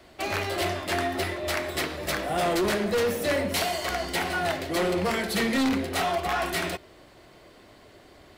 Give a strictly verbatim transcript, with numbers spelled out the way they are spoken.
When they say, go marching in,